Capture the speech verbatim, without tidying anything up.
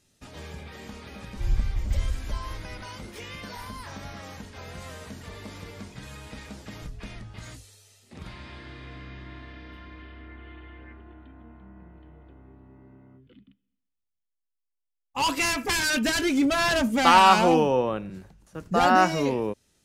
Oke, Fel, jadi gimana, Fel? Setahun. Setahun. Jadi,